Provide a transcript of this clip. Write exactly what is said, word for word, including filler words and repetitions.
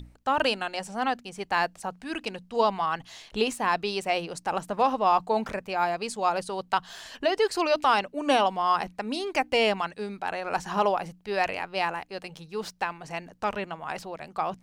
tarinan, ja sä sanoitkin sitä, että sä oot pyrkinyt tuomaan lisää biiseihin just tällaista vahvaa konkretiaa ja visuaalisuutta. Löytyykö sulla jotain unelmaa, että minkä teeman ympärillä sä haluaisit pyöriä vielä jotenkin just tämmöisen tarinamaisuuden kautta?